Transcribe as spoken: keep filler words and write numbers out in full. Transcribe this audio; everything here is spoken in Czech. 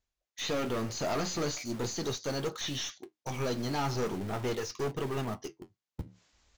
Sheldon se ale s Leslie brzy dostane do křížku ohledně názorů na vědeckou problematiku.